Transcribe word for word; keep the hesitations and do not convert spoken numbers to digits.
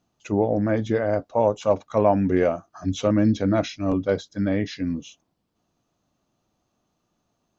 to all major airports of Colombia and some international destinations.